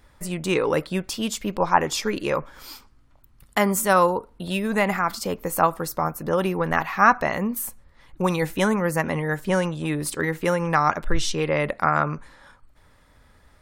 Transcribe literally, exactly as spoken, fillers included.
you do. Like, you teach people how to treat you. And so you then have to take the self-responsibility when that happens, when you're feeling resentment or you're feeling used or you're feeling not appreciated, um,